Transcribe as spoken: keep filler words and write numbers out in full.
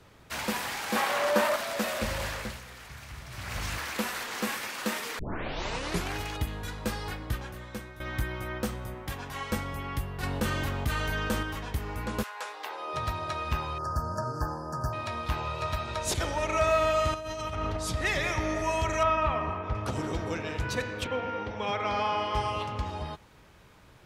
세워라 세워라 구름을 재촉 마라.